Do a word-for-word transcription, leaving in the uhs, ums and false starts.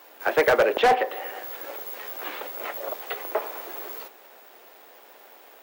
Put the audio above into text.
I think I better check it.